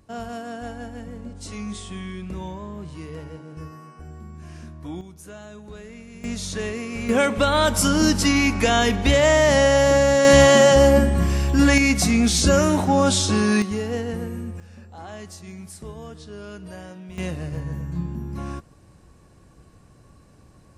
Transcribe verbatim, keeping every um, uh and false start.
情绪诺言，不再为谁而把自己改变，历经生活试验，爱情挫折难免。